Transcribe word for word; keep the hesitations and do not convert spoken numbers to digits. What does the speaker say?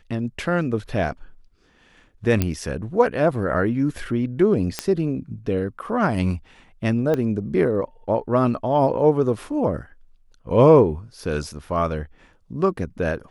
and turned the tap. Then he said, "Whatever are you three doing, sitting there crying and letting the beer run all over the floor?" "Oh," says the father, "look at that